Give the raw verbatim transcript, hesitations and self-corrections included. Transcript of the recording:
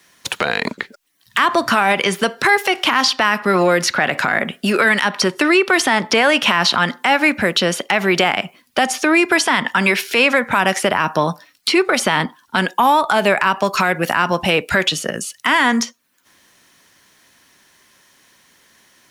Bank. Apple Card is the perfect cashback rewards credit card. You earn up to three percent daily cash on every purchase every day. That's three percent on your favorite products at Apple, two percent on all other Apple Card with Apple Pay purchases, and